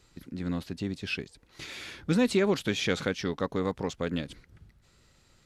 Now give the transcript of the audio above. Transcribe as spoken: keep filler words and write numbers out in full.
девяносто девять и шесть. Вы знаете, я вот что сейчас хочу, какой вопрос поднять.